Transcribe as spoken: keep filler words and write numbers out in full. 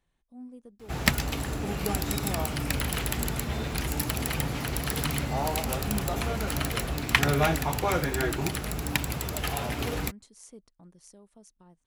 Only the door. 야, 라인 바꿔야 되냐 이거? To sit on the sofas by